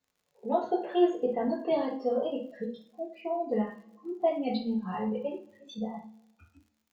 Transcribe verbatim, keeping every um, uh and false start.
L'entreprise est un opérateur électrique concurrent de la Compañía General de Electricidad.